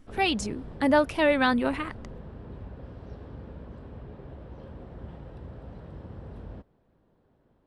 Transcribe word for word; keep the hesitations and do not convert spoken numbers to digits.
Pray do, and I'll carry around your hat.